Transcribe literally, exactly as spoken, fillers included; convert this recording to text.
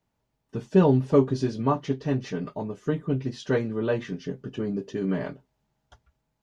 The film focuses much attention on the frequently strained relationship between the two men.